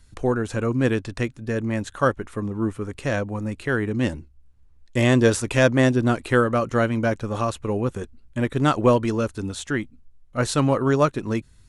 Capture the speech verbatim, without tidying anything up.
Porters had omitted to take the dead man's carpet from the roof of the cab when they carried him in. And as the cabman did not care about driving back to the hospital with it, and it could not well be left in the street, I somewhat reluctantly